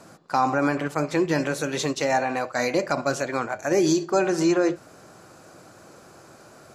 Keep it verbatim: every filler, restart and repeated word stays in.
Complementary function general solution చేయాలనే ఒక idea కంపల్సరీగా ఉండాలి. అదే ఈక్వల్ టు జీరో